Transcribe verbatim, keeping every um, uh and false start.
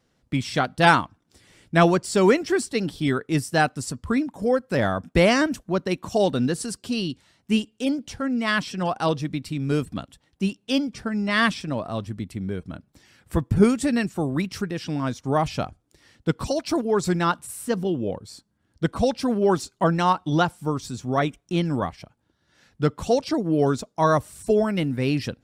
be shut down. Now, what's so interesting here is that the Supreme Court there banned what they called, and this is key, the international L G B T movement, the international L G B T movement. For Putin and for retraditionalized Russia, the culture wars are not civil wars. The culture wars are not left versus right in Russia. The culture wars are a foreign invasion.